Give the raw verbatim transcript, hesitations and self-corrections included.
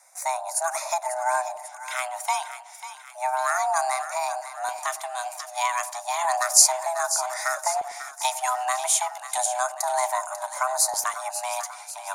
saying it's not a hit and run kind of thing. You're relying on them paying month after month, year after year, and that's simply not going to happen if your membership does not deliver on the promises that you made in your